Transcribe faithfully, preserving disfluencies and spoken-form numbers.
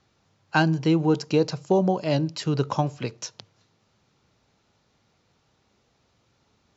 and they would get a formal end to the conflict.